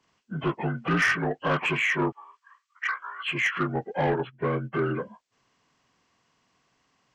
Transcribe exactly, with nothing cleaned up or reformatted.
The conditional access server generates a stream of out-of-band data.